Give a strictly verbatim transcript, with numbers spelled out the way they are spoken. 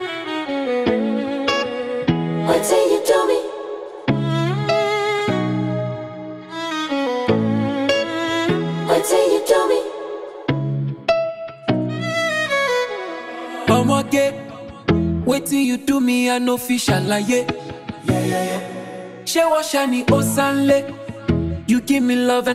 What do you do me? What do you do me? Omoge, wetin you do me? I no fit shalaye. Yeah, yeah, yeah. She was shiny osanle. You give me love and